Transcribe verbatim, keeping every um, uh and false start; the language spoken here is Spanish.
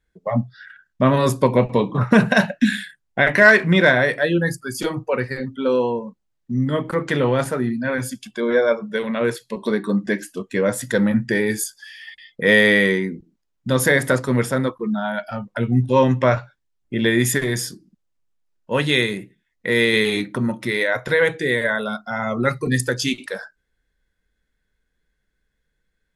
Vamos, vamos poco a poco. Acá, mira, hay, hay una expresión, por ejemplo, no creo que lo vas a adivinar, así que te voy a dar de una vez un poco de contexto, que básicamente es, eh, no sé, estás conversando con a- a- algún compa y le dices, oye, eh, como que atrévete a, la- a hablar con esta chica.